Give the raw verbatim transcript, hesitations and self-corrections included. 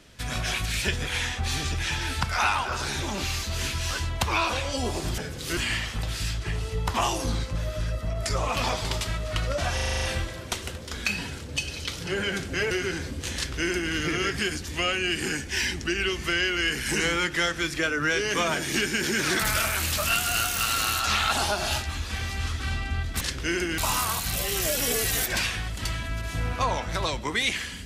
Look, it's funny. Beetle Bailey. Yeah, the carpet's got a red butt. Oh, hello, Booby.